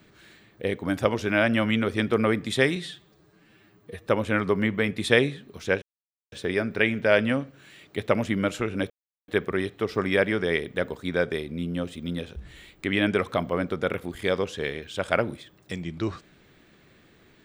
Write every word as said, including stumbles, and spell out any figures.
Eh, comenzamos en el año mil novecientos noventa y seis, estamos en el dos mil veintiséis, o sea, serían treinta años que estamos inmersos en este proyecto solidario de, de acogida de niños y niñas que vienen de los campamentos de refugiados eh, saharauis. En Tinduf.